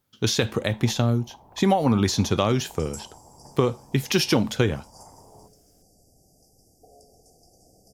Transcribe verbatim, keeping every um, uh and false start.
as separate episodes, so you might want to listen to those first. But if you've just jumped here,